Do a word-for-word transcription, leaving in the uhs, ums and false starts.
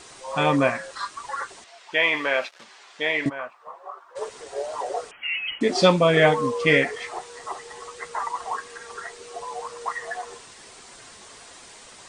IMAX. Game Master. Game Master. Get somebody I can catch.